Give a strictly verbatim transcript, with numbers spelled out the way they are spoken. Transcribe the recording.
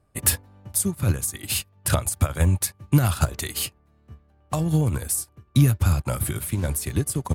Zuverlässig, transparent, nachhaltig. Aurones, Ihr Partner für finanzielle Zukunft.